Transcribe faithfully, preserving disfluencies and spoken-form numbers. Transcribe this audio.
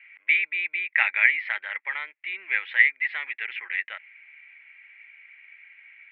बी बी बी कागाळी सादारणपणान तीन वेवसायीक दिसां भितर सोडयतात.